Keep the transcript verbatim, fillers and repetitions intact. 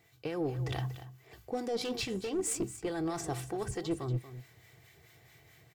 é outra. Quando a gente vence pela nossa força de vontade,